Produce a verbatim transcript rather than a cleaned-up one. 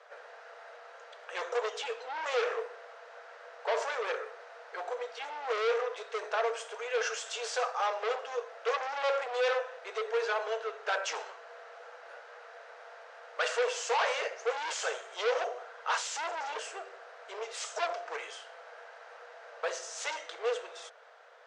Eu cometi um erro. Qual foi o erro? Eu cometi um erro de tentar obstruir a justiça a mando do Lula primeiro e depois a mando da Dilma. Mas foi só ele, foi isso aí. E eu assumo isso e me desculpo por isso. Mas sei que mesmo